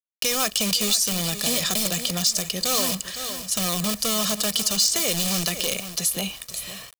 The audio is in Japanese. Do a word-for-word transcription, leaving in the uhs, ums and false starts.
は研究室の中で働きましたけど、その本当の働きとして日本だけですね。